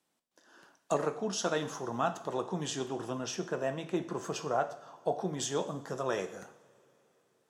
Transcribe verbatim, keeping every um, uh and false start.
El recurs serà informat per la Comissió d'Ordenació Acadèmica i Professorat o comissió en què delegue.